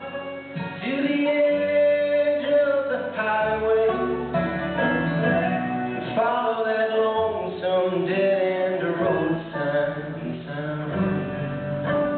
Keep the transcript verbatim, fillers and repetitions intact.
to the edge of the highway, follow that lonesome dead-end road sign.